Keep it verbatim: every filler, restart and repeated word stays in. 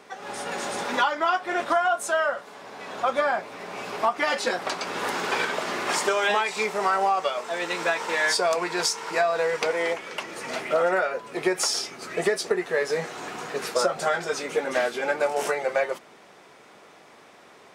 I'm not going to crowd surf. Okay. I'll catch you. Storage. Mikey from Iwabo. Everything back here. So we just yell at everybody. I don't know. It gets it gets pretty crazy. It's fun. Sometimes, as you can imagine, and then we'll bring the mega.